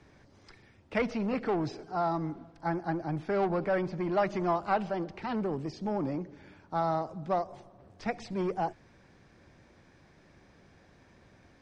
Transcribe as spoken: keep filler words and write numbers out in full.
Katie Nichols um, and, and, and Phil were going to be lighting our Advent candle this morning, uh, but text me at